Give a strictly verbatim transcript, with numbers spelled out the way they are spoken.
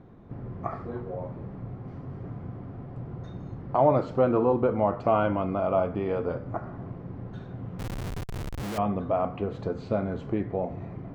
I want to spend a little bit more time on that idea that John the Baptist had sent his people